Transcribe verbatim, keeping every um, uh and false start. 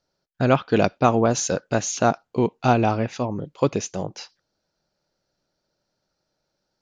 Alors que la paroisse passa au à la Réforme protestante.